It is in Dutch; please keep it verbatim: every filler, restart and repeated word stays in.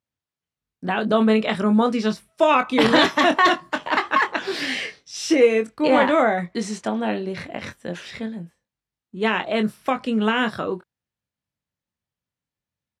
Nou, dan ben ik echt romantisch als fuck, jongen. Shit, kom ja, maar door. Dus de standaarden liggen echt uh, verschillend. Ja, en fucking laag ook.